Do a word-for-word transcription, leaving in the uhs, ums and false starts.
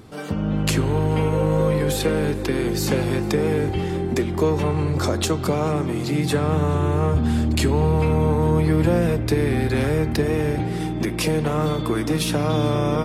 क्यों यूं सहते सहते दिल को गम खा चुका मेरी जान, क्यों यूं रहते रहते दिखे ना कोई दिशा।